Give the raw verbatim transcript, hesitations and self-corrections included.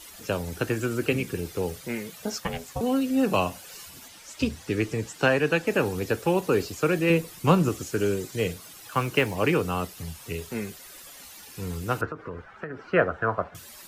ちゃんを立て続けに来ると、うん、確かにそういえば好きって別に伝えるだけでもめっちゃ尊いし、それで満足するね関係もあるよなと思って、うん、うん、なんかちょっと視野が狭かった。